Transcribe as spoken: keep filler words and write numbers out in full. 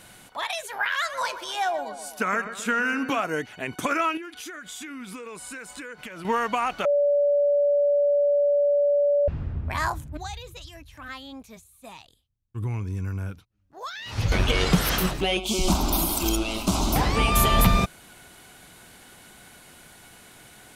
What is wrong with you? Start churning butter and put on your church shoes, little sister, because we're about to... Ralph, what is it you're trying to say? We're going to the internet. What? Make it, do it. That makes sense.